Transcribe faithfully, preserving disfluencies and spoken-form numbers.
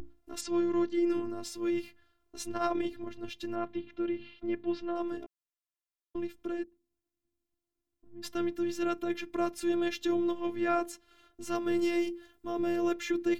na svoju rodinu, na svojich známych, možno ešte na tých, ktorých nepoznáme. Vpred. Miestami to vyzerá tak, že pracujeme ešte o mnoho viac za menej, máme lepšiu techniku.